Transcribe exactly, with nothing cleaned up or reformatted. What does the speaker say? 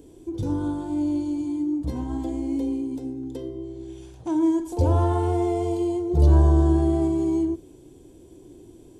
Time, time, and it's time.